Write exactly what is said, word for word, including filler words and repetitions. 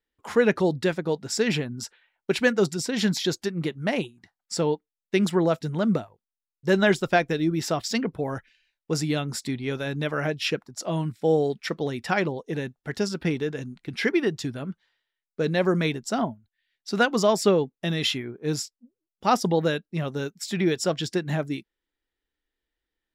critical, difficult decisions, which meant those decisions just didn't get made. So things were left in limbo. Then there's the fact that Ubisoft Singapore was a young studio that had never had shipped its own full triple A title. It had participated and contributed to them, but never made its own. So that was also an issue. It's possible that, you know, the studio itself just didn't have the